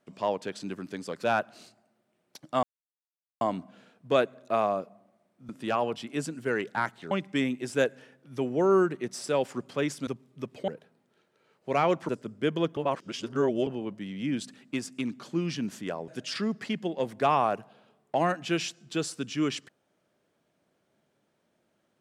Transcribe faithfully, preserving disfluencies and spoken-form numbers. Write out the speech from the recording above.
politics and different things like that. Um, um, but uh, the theology isn't very accurate. The point being is that the word itself, replacement, the, the point, what I would put that the biblical would be used is inclusion theology. The true people of God aren't just, just the Jewish people.